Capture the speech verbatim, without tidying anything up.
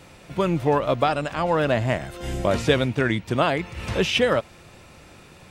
Open for about an hour and a half. By seven thirty tonight, a sheriff